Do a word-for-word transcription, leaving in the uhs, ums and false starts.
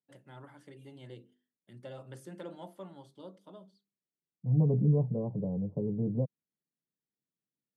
احنا هنروح اخر الدنيا ليه؟ انت لو بس انت لو موفر مواصلات خلاص. هما بادئين واحدة واحدة يعني، خلي بيبدأ